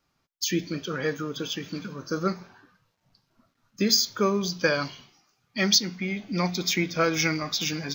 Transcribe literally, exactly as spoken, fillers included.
treatment or head rotor treatment or whatever. This caused the M C M P not to treat hydrogen and oxygen as